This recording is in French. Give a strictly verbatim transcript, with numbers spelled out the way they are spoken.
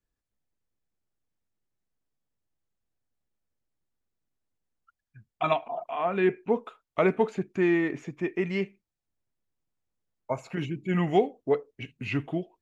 Alors, à l'époque, à l'époque, c'était, c'était ailier. Parce que j'étais nouveau. Ouais, je, je cours.